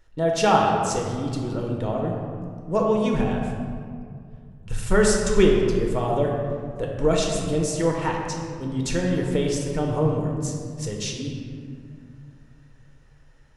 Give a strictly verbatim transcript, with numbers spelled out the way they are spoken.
"Now, child," said he to his own daughter, "what will you have?" "The first twig, dear father, that brushes against your hat when you turn your face to come homewards," said she.